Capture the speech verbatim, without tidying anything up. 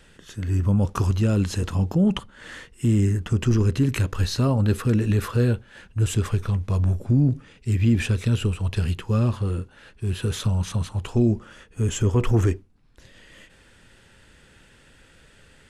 C'est des moments cordiaux, cette rencontre. Et toujours est-il qu'après ça, en effet, les frères ne se fréquentent pas beaucoup et vivent chacun sur son territoire euh, sans, sans, sans trop euh, se retrouver.